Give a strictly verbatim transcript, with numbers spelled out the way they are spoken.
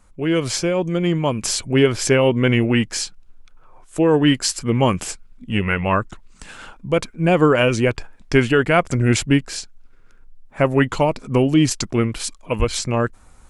We have sailed many months, we have sailed many weeks. Four weeks to the month, you may mark. But never as yet, 'tis your captain who speaks. Have we caught the least glimpse of a snark?